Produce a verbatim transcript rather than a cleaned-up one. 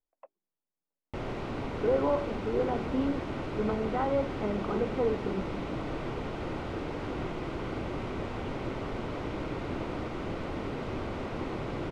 Luego estudió latín y humanidades en el Colegio de Turín.